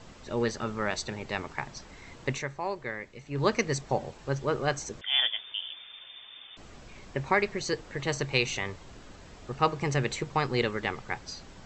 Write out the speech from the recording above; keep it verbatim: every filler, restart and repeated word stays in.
always overestimate Democrats. But Trafalgar, if you look at this poll, let's let, let's the party participation, Republicans have a two-point lead over Democrats.